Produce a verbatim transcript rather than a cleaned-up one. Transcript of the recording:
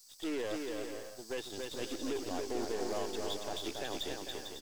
steer the residents, make it look like all their ranch was a plastic fountain.